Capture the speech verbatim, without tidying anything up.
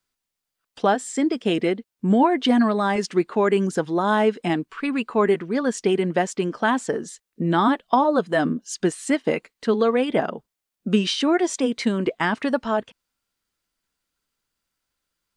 plus syndicated, more generalized recordings of live and pre-recorded real estate investing classes, not all of them specific to Laredo. Be sure to stay tuned after the podcast.